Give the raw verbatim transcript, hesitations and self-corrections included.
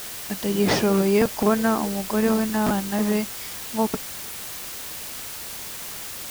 atagishoboye kubona umugore we n'abana be nk'uko